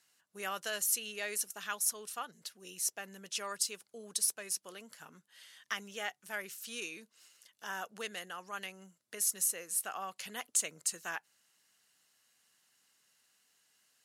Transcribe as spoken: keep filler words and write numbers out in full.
We are the C E Os of the household fund. We spend the majority of all disposable income, and yet very few uh, women are running businesses that are connecting to that.